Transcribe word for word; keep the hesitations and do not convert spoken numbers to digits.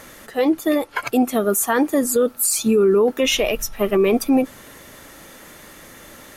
Könnte interessante soziologische Experimente mit